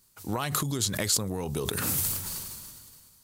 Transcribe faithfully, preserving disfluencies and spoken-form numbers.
Ryan Coogler is an excellent world builder.